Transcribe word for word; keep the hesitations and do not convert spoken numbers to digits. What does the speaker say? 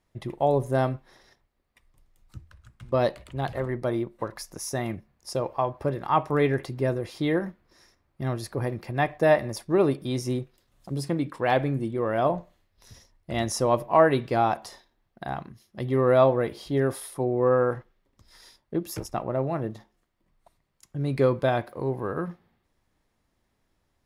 do all of them, but not everybody works the same. So I'll put an operator together here, and I'll just go ahead and connect that, and it's really easy. I'm just going to be grabbing the U R L, and so I've already got um, a U R L right here for, oops, that's not what I wanted. Let me go back over